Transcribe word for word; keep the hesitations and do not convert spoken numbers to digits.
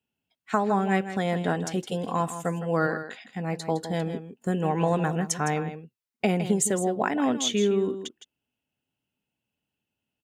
how long I planned on taking off from work, and I told him the normal amount of time. And he said, well, why don't you